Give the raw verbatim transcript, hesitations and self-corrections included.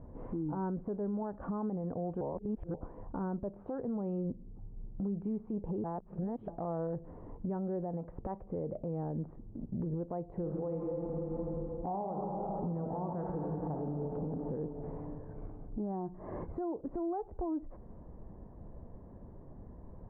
Mm. Um, so they're more common in older people. Um, but certainly we do see patients that are younger than expected, and we would like to avoid all of, you know, all of our patients having these cancers. Yeah. So so let's pose